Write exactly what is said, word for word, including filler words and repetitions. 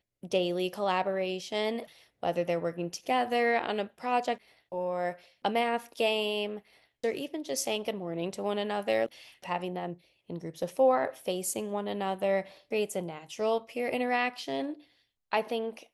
daily collaboration, whether they're working together on a project or a math game, or even just saying good morning to one another. Having them in groups of four, facing one another, creates a natural peer interaction. I think